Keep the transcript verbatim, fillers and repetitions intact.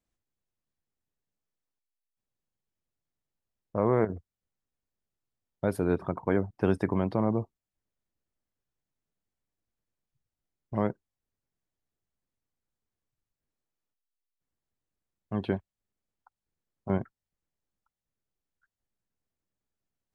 Ah ouais, ouais, ça doit être incroyable. T'es resté combien de temps là-bas? Ouais, ok. Ouais.